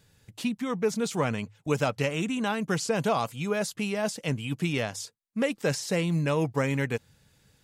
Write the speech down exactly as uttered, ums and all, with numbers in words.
Keep your business running with up to eighty-nine percent off U S P S and U P S. Make the same no-brainer decision.